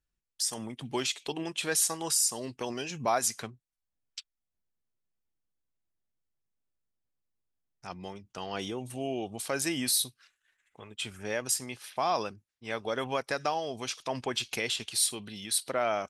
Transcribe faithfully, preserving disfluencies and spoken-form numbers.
são muito boas, que todo mundo tivesse essa noção, pelo menos básica. Tá bom, então aí eu vou, vou fazer isso. Quando tiver, você me fala. E agora eu vou até dar um, vou escutar um podcast aqui sobre isso para